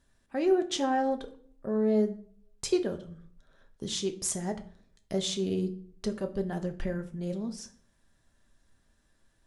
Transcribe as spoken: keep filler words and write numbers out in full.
"Are you a child or a teetotum?" the sheep said, as she took up another pair of needles.